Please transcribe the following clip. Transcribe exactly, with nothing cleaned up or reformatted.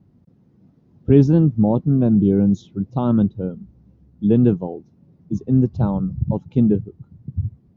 President Martin Van Buren's retirement home, Lindenwald, is in the town of Kinderhook.